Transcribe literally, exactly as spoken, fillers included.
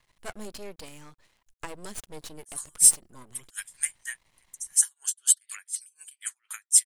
But, my dear Dale, I must mention it at the present moment.